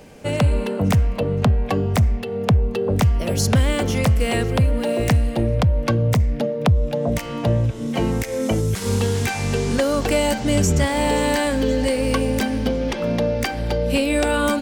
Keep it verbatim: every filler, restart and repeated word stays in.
There's magic everywhere. Look at me standing here on